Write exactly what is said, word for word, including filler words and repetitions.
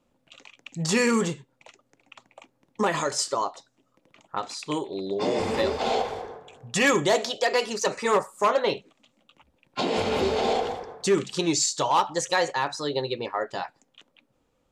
Dude! My heart stopped. Absolute lol fail. Dude, that, keep, that guy keeps appearing in front of me. Dude, can you stop? This guy's absolutely gonna give me a heart attack.